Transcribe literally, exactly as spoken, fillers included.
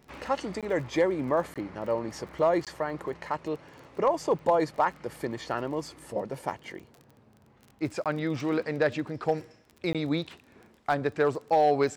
Cattle dealer Jerry Murphy not only supplies Frank with cattle, but also buys back the finished animals for the factory. It's unusual in that you can come any week and that there's always